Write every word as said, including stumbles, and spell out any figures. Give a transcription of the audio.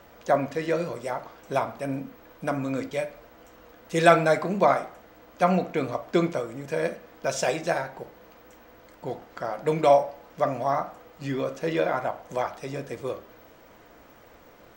trong thế giới Hồi giáo làm cho năm mươi người chết. Thì lần này cũng vậy, trong một trường hợp tương tự như thế đã xảy ra cuộc, cuộc đụng độ văn hóa giữa thế giới Ả Rập và thế giới Tây phương.